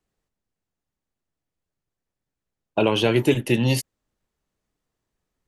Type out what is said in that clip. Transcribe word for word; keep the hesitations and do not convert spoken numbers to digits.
Alors j'ai arrêté le tennis